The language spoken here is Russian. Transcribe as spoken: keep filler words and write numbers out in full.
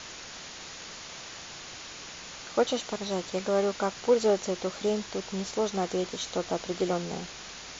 хочешь поржать я говорю как пользоваться эту хрень тут не сложно ответить что то определенное